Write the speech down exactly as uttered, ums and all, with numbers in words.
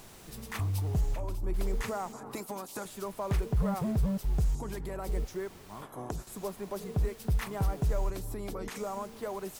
Always making me proud. Think for herself, she don't follow the crowd. Conjugate, I get drip. Super slim, but she thick. Me, I don't care what they saying, but you, I don't care what they say.